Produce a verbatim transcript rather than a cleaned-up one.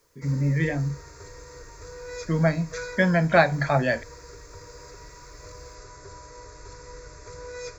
ถึงนี้หรือยังรู้ไหมเรื่องนั้นกลายเป็นข่าวใหญ่